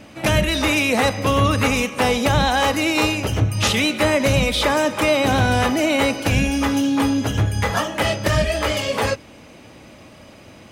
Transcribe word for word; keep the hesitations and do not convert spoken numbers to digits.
कर ली है पूरी तैयारी श्री गणेशा के आने की।